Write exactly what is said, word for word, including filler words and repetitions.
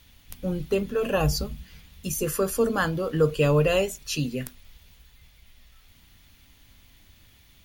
un templo raso, y se fue formando lo que ahora es Chilla.